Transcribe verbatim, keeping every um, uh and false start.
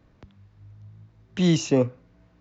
писи